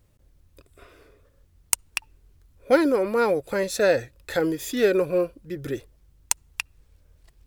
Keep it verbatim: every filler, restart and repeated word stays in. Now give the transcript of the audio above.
Hwan na ɔmaa wo kwan sɛ ka me fie no ho bibire?